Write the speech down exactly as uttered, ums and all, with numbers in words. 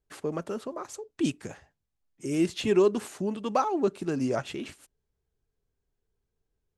foi uma transformação pica. Ele tirou do fundo do baú aquilo ali, eu achei